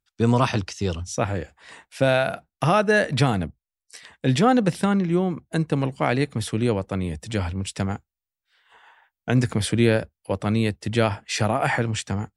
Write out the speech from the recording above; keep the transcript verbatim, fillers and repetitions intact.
بمراحل كثيرة. صحيح. فهذا جانب. الجانب الثاني، اليوم أنت ملقى عليك مسؤولية وطنية تجاه المجتمع، عندك مسؤولية وطنية تجاه شرائح المجتمع،